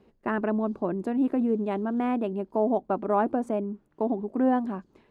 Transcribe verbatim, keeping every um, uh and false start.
การประมวลผลเจ้าหน้าที่ก็ยืนยันว่าแม่เด็กเนี่ยโกหกแบบร้อยเปอร์เซ็นต์โกหกทุกเรื่องค่ะ